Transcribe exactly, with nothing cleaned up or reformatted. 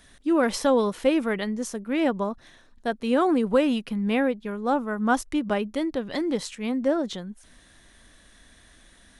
You are so ill-favored and disagreeable that the only way you can merit your lover must be by dint of industry and diligence.